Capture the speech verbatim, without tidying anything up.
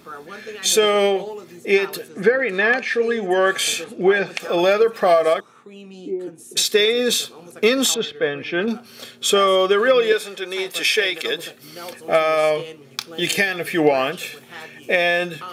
So it very naturally works with a leather product. It stays in suspension, so there really isn't a need to shake it. Uh, you can if you want. And